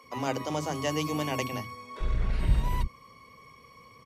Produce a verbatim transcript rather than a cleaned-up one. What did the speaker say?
അമ്മ അടുത്ത മാസം അഞ്ചാം തീയതിക്ക് മുന്നേ അടയ്ക്കണേ.